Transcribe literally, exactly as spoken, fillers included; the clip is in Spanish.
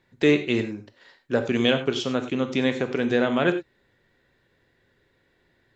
El, la primera persona que uno tiene que aprender a amar